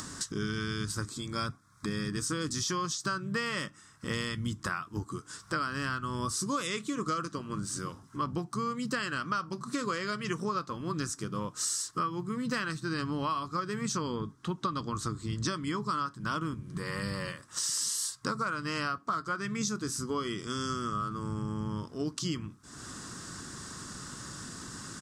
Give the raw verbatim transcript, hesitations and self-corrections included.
う作品があって、で、それを受賞したんで、えー、見た、僕。だからね、あのー、すごい影響力あると思うんですよ。まあ、僕みたいな、まあ、僕結構映画見る方だと思うんですけど、まあ、僕みたいな人でも、あ、アカデミー賞取ったんだ、この作品。じゃあ見ようかなってなるんで、だからね、やっぱアカデミー賞ってすごい、うん、あのー、大きい、